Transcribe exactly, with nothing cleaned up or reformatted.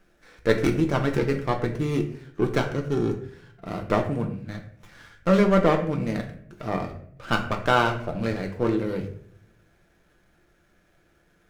แต่ทีมที่ทำให้เจอร์เก้นคล็อปเป็นที่รู้จักก็คือดอร์ทมุนด์นะต้องเรียกว่าดอร์ทมุนด์เนี่ยหักปากกาของหลายๆคนเลย